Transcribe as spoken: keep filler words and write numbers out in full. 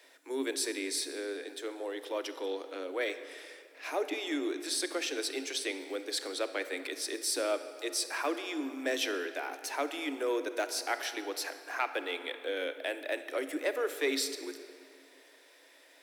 move in cities uh, into a more ecological uh, way. How do you, this is a question that's interesting when this comes up, I think, it's, it's, uh, it's how do you measure that? How do you know that that's actually what's ha happening? Uh, and, and are you ever faced with